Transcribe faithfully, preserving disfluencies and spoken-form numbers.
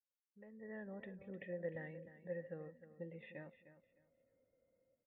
Men that are not included in the line, the reserve, militia.